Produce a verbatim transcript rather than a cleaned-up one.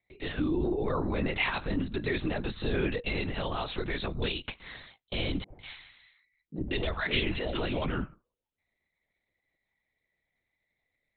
who or when it happens, but there's an episode in Hill House where there's a wake, and the direction is like water.